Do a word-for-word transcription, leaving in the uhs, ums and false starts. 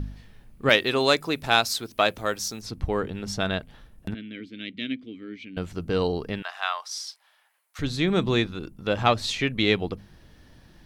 Right. It'll likely pass with bipartisan support in the Senate, and then there's an identical version of the bill in the House. Presumably, the, the House should be able to